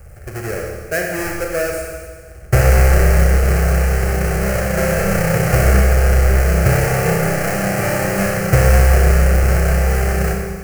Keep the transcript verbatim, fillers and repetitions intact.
video. Thank you. God bless.